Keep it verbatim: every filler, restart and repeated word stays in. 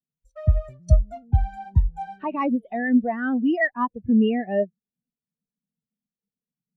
Hi guys, it's Erin Brown. We are at the premiere of